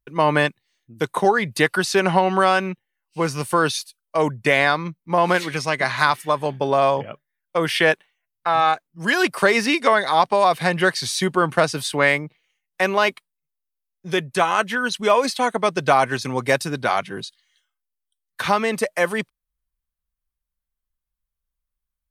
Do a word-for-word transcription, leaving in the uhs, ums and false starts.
moment. The Corey Dickerson home run was the first oh damn moment, which is like a half level below. Yep. Oh shit. Uh, really crazy going oppo off Hendricks, a super impressive swing. And like the Dodgers, we always talk about the Dodgers, and we'll get to the Dodgers, come into every